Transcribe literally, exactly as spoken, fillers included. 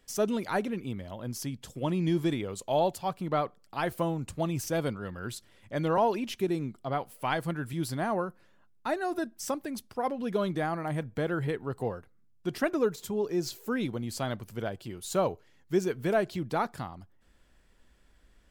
Suddenly, I get an email and see twenty new videos, all talking about iPhone twenty-seven rumors, and they're all each getting about five hundred views an hour. I know that something's probably going down and I had better hit record. The Trend Alerts tool is free when you sign up with vidIQ, so visit vidIQ dot com.